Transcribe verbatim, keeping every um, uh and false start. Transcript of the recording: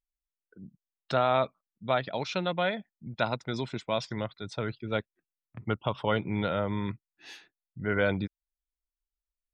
Da war ich auch schon dabei. Da hat's mir so viel Spaß gemacht. Jetzt habe ich gesagt, mit paar Freunden, ähm, wir werden die